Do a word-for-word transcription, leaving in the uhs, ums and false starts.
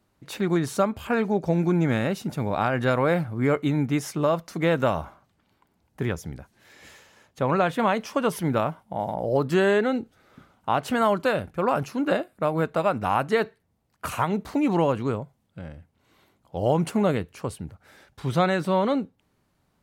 칠구일삼 팔구공구님의 신청곡 알자로의 We're in this love together 드렸습니다. 자, 오늘 날씨가 많이 추워졌습니다. 어, 어제는 아침에 나올 때 별로 안 추운데? 라고 했다가 낮에 강풍이 불어가지고요. 네, 엄청나게 추웠습니다. 부산에서는